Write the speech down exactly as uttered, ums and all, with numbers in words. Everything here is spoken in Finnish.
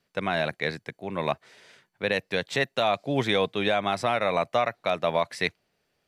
tämän jälkeen sitten kunnolla vedettyä Jetaa. Kuusi joutuu jäämään sairaalaan tarkkailtavaksi.